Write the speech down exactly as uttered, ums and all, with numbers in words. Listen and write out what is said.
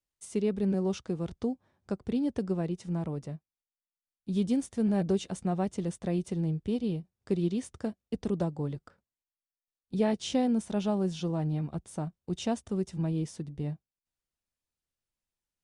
с серебряной ложкой во рту, как принято говорить в народе. Единственная дочь основателя строительной империи, карьеристка и трудоголик. Я отчаянно сражалась с желанием отца участвовать в моей судьбе.